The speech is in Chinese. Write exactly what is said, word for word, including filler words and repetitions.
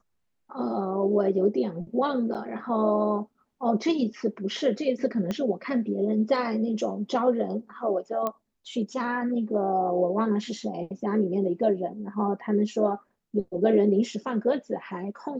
呃，我有点忘了。然后哦，这一次不是，这一次可能是我看别人在那种招人，然后我就去加那个我忘了是谁，加里面的一个人，然后他们说有个人临时放鸽子，还空